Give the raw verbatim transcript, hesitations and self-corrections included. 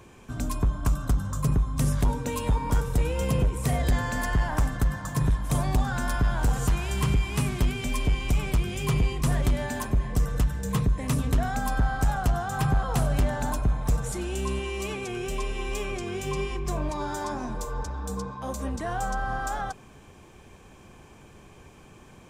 Open door.